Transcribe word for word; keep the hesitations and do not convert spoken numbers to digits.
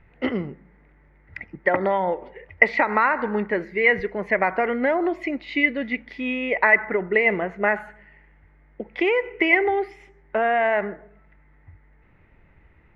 Então, não, é chamado muitas vezes de conservatório não no sentido de que há problemas, mas o que temos... Uh,